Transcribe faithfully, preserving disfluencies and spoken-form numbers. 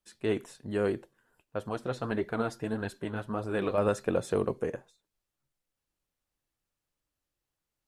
Skates, Lloyd. Las muestras americanas tienen espinas más delgadas que las europeas.